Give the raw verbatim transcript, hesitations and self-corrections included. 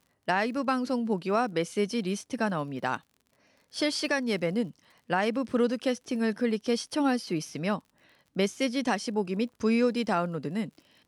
라이브 방송 보기와 메시지 리스트가 나옵니다. 실시간 예배는 라이브 브로드캐스팅을 클릭해 시청할 수 있으며 메시지 다시 보기 및 브이오디 다운로드는